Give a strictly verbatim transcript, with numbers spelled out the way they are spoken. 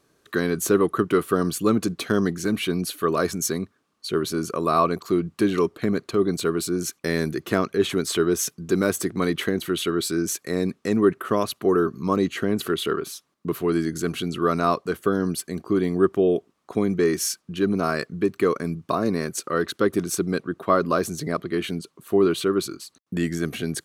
granted several crypto firms limited term exemptions for licensing. Services allowed include digital payment token services and account issuance service, domestic money transfer services, and inward cross-border money transfer service. Before these exemptions run out, the firms, including Ripple, Coinbase, Gemini, BitGo, and Binance, are expected to submit required licensing applications for their services. The exemptions